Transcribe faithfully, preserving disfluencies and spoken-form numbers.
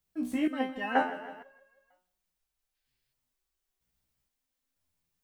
See my cat?